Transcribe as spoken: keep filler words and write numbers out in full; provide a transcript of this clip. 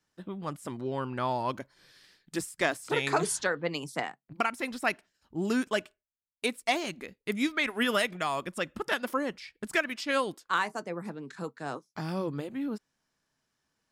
Who wants some warm nog? Disgusting. Put a coaster beneath it. But I'm saying just like, loot, like, it's egg. If you've made real eggnog, it's like, put that in the fridge. It's got to be chilled. I thought they were having cocoa. Oh, maybe it was.